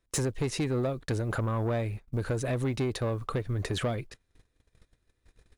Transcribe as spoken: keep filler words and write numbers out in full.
'Tis a pity the luck doesn't come our way, because every detail of equipment is right.